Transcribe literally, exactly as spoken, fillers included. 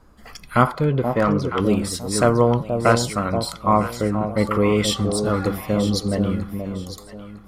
After the film's release, several restaurants offered recreations of the film's menu.